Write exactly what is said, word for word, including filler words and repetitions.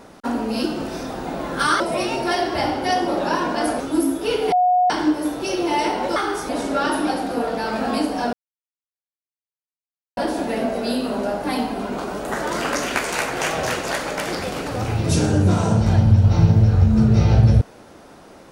आज से कल बेहतर होगा, बस मुश्किल है, मुश्किल है तो आज विश्वास मत तोड़ना, भविष्य अवश्य बेहतरीन होगा। Thank you.